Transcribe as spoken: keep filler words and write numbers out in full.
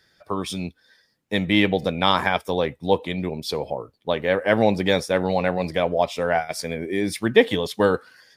person and be able to not have to like look into them so hard. Like everyone's against everyone. Everyone's got to watch their ass. And it is ridiculous where